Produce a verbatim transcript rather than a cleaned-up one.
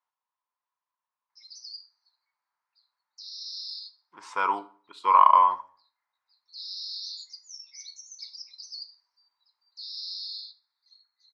الصاروخ بسرعة.